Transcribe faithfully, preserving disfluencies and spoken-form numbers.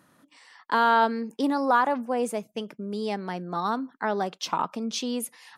Um, in a lot of ways, I think me and my mom are like chalk and cheese.